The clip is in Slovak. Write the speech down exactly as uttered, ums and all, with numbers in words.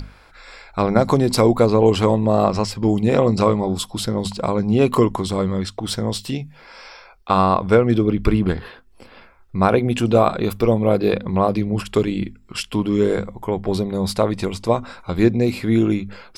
Ale nakoniec sa ukázalo, že on má za sebou nielen zaujímavú skúsenosť, ale niekoľko zaujímavých skúseností a veľmi dobrý príbeh. Marek Mičuda je v prvom rade mladý muž, ktorý študuje okolo pozemného staviteľstva a v jednej chvíli